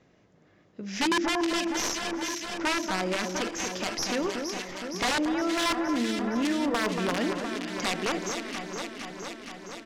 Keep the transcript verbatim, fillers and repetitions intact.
Vivomix probiotics capsules, Daneuron Neurobion tablets,